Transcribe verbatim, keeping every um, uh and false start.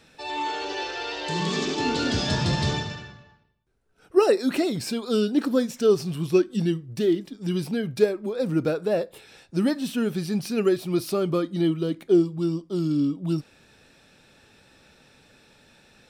Right, okay, so uh, Nickelbite Starsons was, like, you know, dead. There was no doubt whatever about that. The register of his incineration was signed by, you know, like, uh, Will, uh, Will...